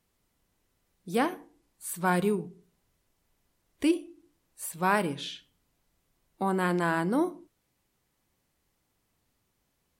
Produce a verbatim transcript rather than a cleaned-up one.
Я сварю. Ты сваришь. Он, она, оно